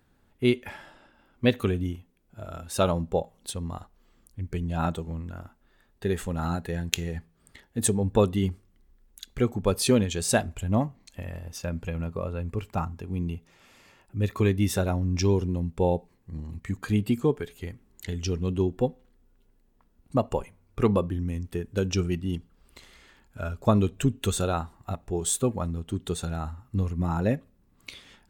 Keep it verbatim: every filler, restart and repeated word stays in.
E mercoledì uh, sarò un po', insomma, impegnato con uh, telefonate, anche, insomma, un po' di preoccupazione c'è sempre, no? È sempre una cosa importante, quindi mercoledì sarà un giorno un po' mh, più critico perché è il giorno dopo, ma poi probabilmente da giovedì, uh, quando tutto sarà a posto, quando tutto sarà normale,